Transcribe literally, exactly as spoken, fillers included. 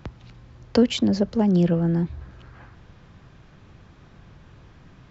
точно запланировано